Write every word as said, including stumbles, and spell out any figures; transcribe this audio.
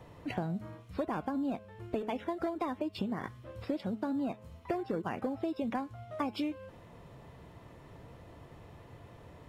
城福岛方面，北白川宫大飞骑马；茨城方面，东九馆宫飞剑罡。爱知